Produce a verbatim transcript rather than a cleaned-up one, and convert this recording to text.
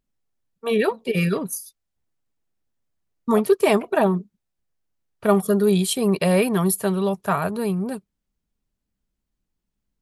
Meu Deus, muito tempo para para um sanduíche, hein? É, e não estando lotado ainda.